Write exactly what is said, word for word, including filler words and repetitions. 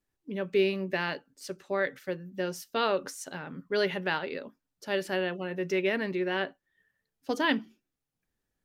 you know, being that support for those folks um, really had value. So I decided I wanted to dig in and do that full time.